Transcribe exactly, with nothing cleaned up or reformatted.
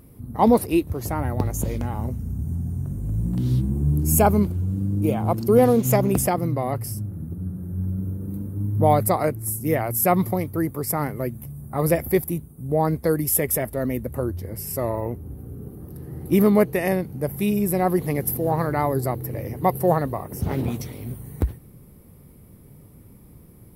almost eight percent, I want to say now. Seven, yeah, up three hundred seventy-seven bucks. Well, it's, it's yeah, it's seven point three percent. Like, I was at fifty-one thirty-six after I made the purchase. So, even with the the fees and everything, it's four hundred dollars up today. I'm up four hundred bucks on VeChain.